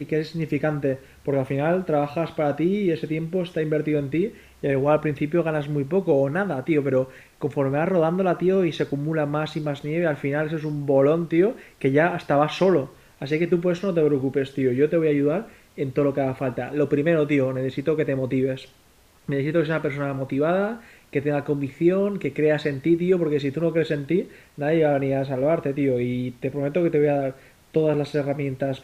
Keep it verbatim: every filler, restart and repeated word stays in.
y que es significante, porque al final trabajas para ti y ese tiempo está invertido en ti y igual al principio ganas muy poco o nada, tío, pero conforme vas rodándola, tío, y se acumula más y más nieve, al final eso es un bolón, tío, que ya hasta vas solo. Así que tú por eso no te preocupes, tío, yo te voy a ayudar en todo lo que haga falta. Lo primero, tío, necesito que te motives. Necesito que seas una persona motivada, que tenga convicción, que creas en ti, tío, porque si tú no crees en ti, nadie va a venir a salvarte, tío, y te prometo que te voy a dar todas las herramientas